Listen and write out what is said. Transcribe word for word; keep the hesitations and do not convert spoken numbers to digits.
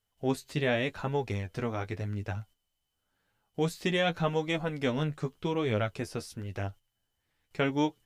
오스트리아의 감옥에 들어가게 됩니다. 오스트리아 감옥의 환경은 극도로 열악했었습니다. 결국